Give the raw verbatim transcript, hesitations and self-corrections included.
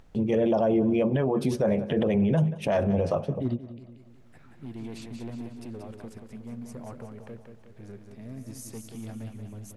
Gear लगाई होगी हमने, वो चीज कनेक्टेड रहेंगी ना शायद मेरे हिसाब से तो। इरिगेशन के लिए हम एक चीज़ और कर सकते हैं कि हम इसे ऑटोमेटेड कर सकते हैं जिससे कि हमें ह्यूमंस